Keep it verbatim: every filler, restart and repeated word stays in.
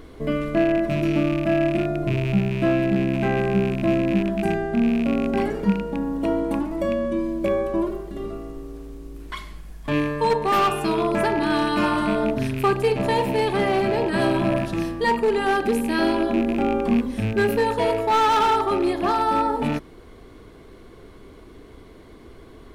Couleur du sable me ferait croire au mirage.